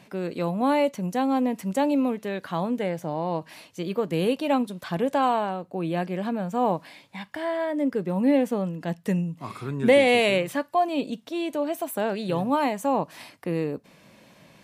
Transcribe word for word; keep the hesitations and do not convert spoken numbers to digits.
그 영화에 등장하는 등장인물들 가운데에서 이제 이거 내 얘기랑 좀 다르다고 이야기를 하면서 약간은 그 명예훼손 같은 아, 그런 네, 사건이 있기도 했었어요. 이 영화에서 그